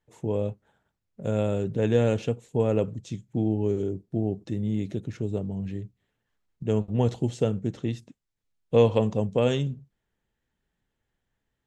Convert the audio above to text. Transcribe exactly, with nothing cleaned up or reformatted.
fois, euh, d'aller à chaque fois à la boutique pour, euh, pour obtenir quelque chose à manger. Donc, moi, je trouve ça un peu triste. Or, en campagne,